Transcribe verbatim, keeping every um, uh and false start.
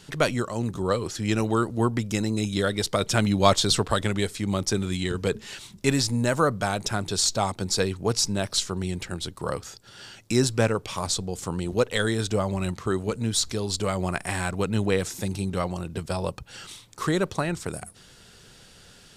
Think about your own growth. You know, we're we're beginning a year. I guess by the time you watch this, we're probably going to be a few months into the year, but it is never a bad time to stop and say, what's next for me in terms of growth? Is better possible for me? What areas do I want to improve? What new skills do I want to add? What new way of thinking do I want to develop? Create a plan for that.